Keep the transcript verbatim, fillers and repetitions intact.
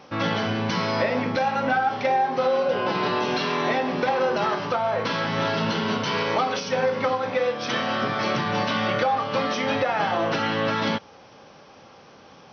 And you better not gamble, and you better not fight. When the sheriff gonna get you, he gonna put you down.